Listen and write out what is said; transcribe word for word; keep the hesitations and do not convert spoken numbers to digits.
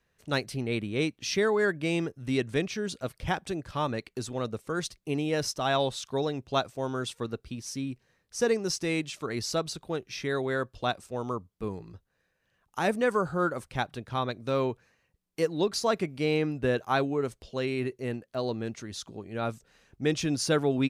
nineteen eighty-eight, shareware game The Adventures of Captain Comic is one of the first N E S-style scrolling platformers for the P C, setting the stage for a subsequent shareware platformer boom. I've never heard of Captain Comic, though it looks like a game that I would have played in elementary school. You know, I've mentioned several weeks